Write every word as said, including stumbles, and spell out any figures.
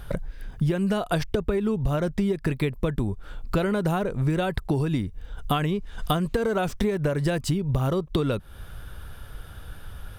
यंदा अष्टपैलू भारतीय क्रिकेटपटू, कर्णधार विराट कोहली आणि आंतरराष्ट्रीय दर्जाची भारोत्तोलक